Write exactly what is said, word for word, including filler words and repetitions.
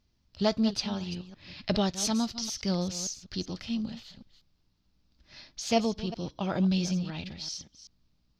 let me tell you about some of the skills people came with. Several people are amazing writers.